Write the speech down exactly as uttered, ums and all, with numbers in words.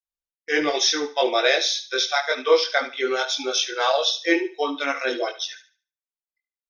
En el seu palmarès destaquen dos campionats nacionals en contrarellotge.